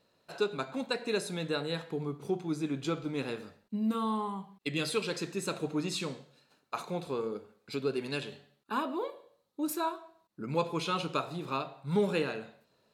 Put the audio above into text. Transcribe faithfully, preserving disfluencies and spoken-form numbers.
Startup m'a contacté la semaine dernière pour me proposer le job de mes rêves. Non. Et bien sûr, j'ai accepté sa proposition. Par contre, euh, je dois déménager. Ah bon? Où ça? Le mois prochain, je pars vivre à Montréal.